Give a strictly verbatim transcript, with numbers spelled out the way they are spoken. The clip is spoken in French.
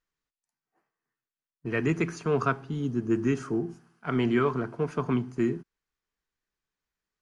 La détection rapide des défauts améliore la conformité